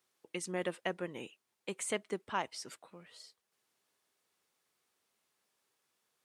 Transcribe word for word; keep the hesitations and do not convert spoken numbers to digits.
is made of ebony, except the pipes, of course.